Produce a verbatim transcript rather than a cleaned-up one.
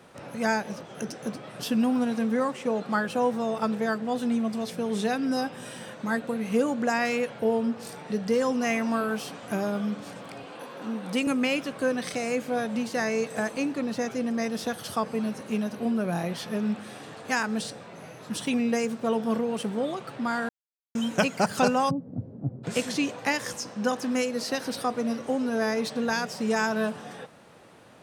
Ja, het, het, het, ze noemden het een workshop, maar zoveel aan het werk was er niet, want het was veel zenden. Maar ik word heel blij om de deelnemers um, dingen mee te kunnen geven die zij uh, in kunnen zetten in de medezeggenschap in het, in het onderwijs. En ja, mis, misschien leef ik wel op een roze wolk, maar ik geloof, ik zie echt dat de medezeggenschap in het onderwijs de laatste jaren